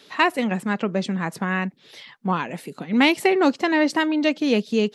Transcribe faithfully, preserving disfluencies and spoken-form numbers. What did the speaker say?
پس این قسمت رو بهشون حتما معرفی کنین. من یک سری نکته نوشتم اینجا که یکی یک